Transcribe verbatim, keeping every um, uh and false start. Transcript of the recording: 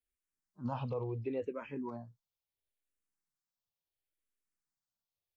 نحضر والدنيا تبقى حلوة يعني.